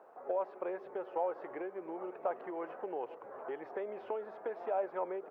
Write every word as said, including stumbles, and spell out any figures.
posse para esse pessoal, esse grande número que está aqui hoje conosco. Eles têm missões especiais realmente